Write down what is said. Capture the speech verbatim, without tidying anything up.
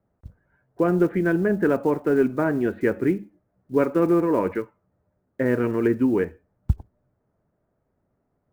Quando finalmente la porta del bagno si aprì, guardò l'orologio. Erano le due.